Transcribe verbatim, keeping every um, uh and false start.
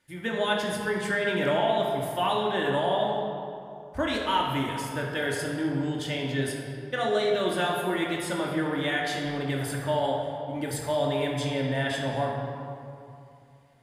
If you've been watching spring training at all, if you followed it at all, pretty obvious that there's some new rule changes. I'm gonna lay those out for you, get some of your reaction. You wanna give us a call, you can give us a call on the M G M National Harbor